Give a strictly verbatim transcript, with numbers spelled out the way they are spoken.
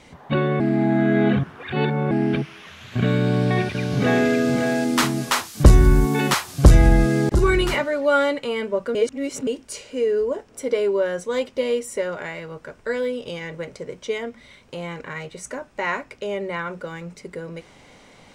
Everyone, and welcome to Introduce Me To. Today was leg day, so I woke up early and went to the gym, and I just got back, and now I'm going to go make